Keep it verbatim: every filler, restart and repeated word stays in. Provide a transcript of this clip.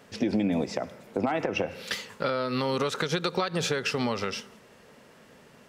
змінилися? Знаєте вже? Е, ну, розкажи докладніше, якщо можеш.